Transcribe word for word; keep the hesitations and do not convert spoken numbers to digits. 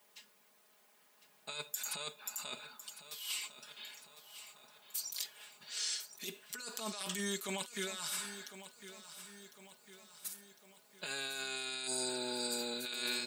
Et plop un barbu, comment tu vas? Comment tu vas? Comment tu vas? Euh...